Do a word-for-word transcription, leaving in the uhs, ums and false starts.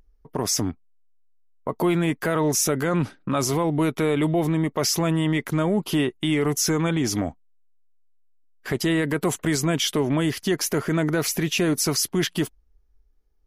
вопросом. Покойный Карл Саган назвал бы это любовными посланиями к науке и рационализму. Хотя я готов признать, что в моих текстах иногда встречаются вспышки